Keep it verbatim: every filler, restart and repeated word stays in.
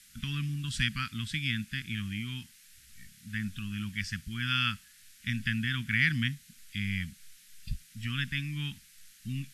todo el mundo sepa lo siguiente, y lo digo dentro de lo que se pueda entender o creerme. Eh, yo le tengo un